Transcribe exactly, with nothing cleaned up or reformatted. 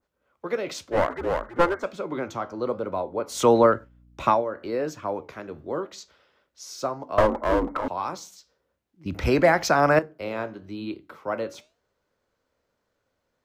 We're going to explore. On this episode, we're going to talk a little bit about what solar power is, how it kind of works, some of our costs, the paybacks on it, and the credits.